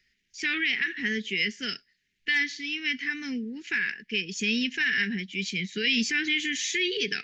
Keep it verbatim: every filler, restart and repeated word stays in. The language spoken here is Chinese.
肖瑞安排了角色，但是因为他们无法给嫌疑犯安排剧情，所以肖星是失忆的。